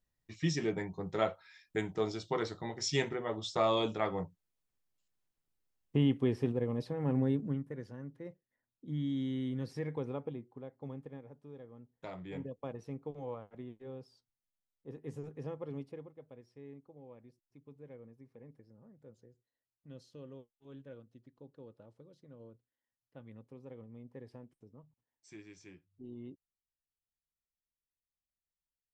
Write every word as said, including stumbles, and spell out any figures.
difíciles de encontrar. Entonces, por eso como que siempre me ha gustado el dragón. Y pues el dragón es un animal muy, muy interesante. Y no sé si recuerdas la película Cómo entrenar a tu dragón, donde También. aparecen como varios. es- Esa, esa me parece muy chévere porque aparecen como varios tipos de dragones diferentes, ¿no? Entonces, no solo el dragón típico que botaba fuego, sino también otros dragones muy interesantes, ¿no? Sí, sí, sí. Y